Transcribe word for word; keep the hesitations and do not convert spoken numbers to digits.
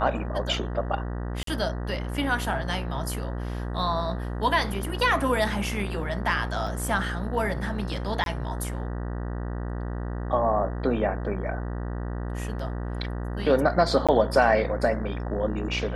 打羽毛球的吧？是的，对，非常少人打羽毛球。嗯，我感觉就亚洲人还是有人打的，像韩国人他们也都打羽毛球。哦，对呀，对呀。是的。就那那时候我在我在美国留学的